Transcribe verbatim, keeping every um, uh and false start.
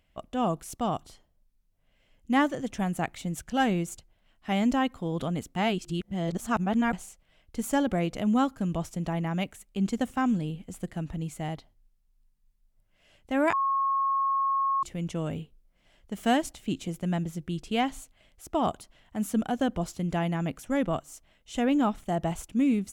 dog Spot. Now that the transaction's closed, Hyundai called on its base to celebrate and welcome Boston Dynamics into the family, as the company said. There are to enjoy. The first features the members of B T S, Spot, and some other Boston Dynamics robots showing off their best moves